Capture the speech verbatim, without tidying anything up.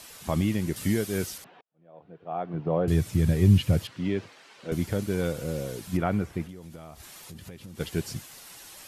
familiengeführt ist und ja auch eine tragende Säule jetzt hier in der Innenstadt spielt. Wie könnte die Landesregierung da entsprechend unterstützen?